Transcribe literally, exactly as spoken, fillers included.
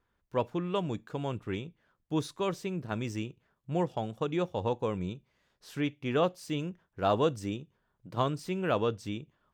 প্ৰফুল্ল মুখ্যমন্ত্ৰী পুষ্কৰ সিং ধামীজী, মোৰ সংসদীয় সহকৰ্মী শ্ৰী তীৰথ সিং ৰাৱতজী, ধন সিং ৰাৱতজী